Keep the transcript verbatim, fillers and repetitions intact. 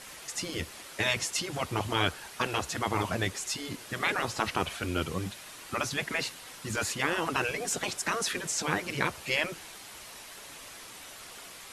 N X T. N X T wurde nochmal anders Thema, weil auch N X T im Main Roster stattfindet. Und nur das wirklich dieses Jahr und dann links, rechts ganz viele Zweige, die abgehen.